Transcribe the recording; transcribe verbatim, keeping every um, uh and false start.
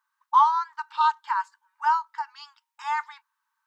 on the podcast, welcoming every